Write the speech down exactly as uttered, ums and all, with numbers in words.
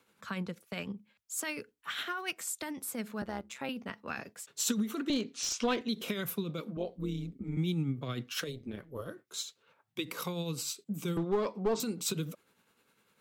kind of thing. So how extensive were their trade networks? So we've got to be slightly careful about what we mean by trade networks, because there were, wasn't sort of